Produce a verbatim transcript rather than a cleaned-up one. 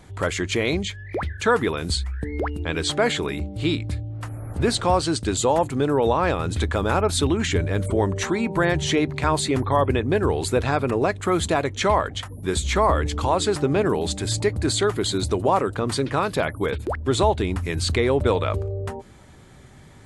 pressure change, turbulence, and especially heat. This causes dissolved mineral ions to come out of solution and form tree branch-shaped calcium carbonate minerals that have an electrostatic charge. This charge causes the minerals to stick to surfaces the water comes in contact with, resulting in scale buildup.